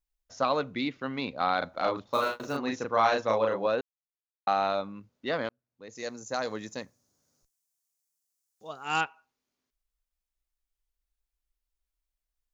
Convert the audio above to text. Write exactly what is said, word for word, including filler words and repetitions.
solid B from me. I I was pleasantly surprised by what it was. Um, yeah, man. Lacey Evans and Talia, what did you think? Well, I